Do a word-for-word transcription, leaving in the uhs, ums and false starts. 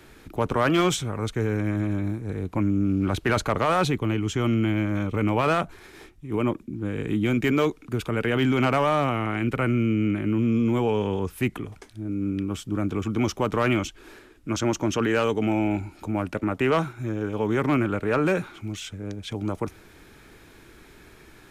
Cuatro años, la verdad es que eh, con las pilas cargadas y con la ilusión eh, renovada. Y bueno, eh, yo entiendo que Euskal Herria Bildu en Araba entra en, en un nuevo ciclo. En los, durante los últimos cuatro años nos hemos consolidado como, como alternativa eh, de gobierno en el Herrialde. Somos eh, segunda fuerza.